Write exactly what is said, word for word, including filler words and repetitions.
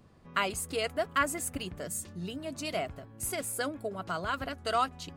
À esquerda, as escritas, linha direta, seção com a palavra trote,